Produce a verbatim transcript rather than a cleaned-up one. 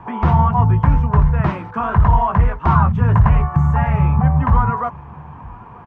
beyond all the usual things, cause all hip-hop just ain't the same. If you're gonna rap